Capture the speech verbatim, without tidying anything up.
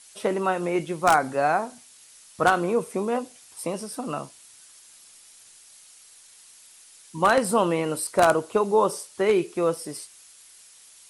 ele mais meio devagar. Pra mim, o filme é sensacional. Mais ou menos, cara, o que eu gostei, que eu assisti,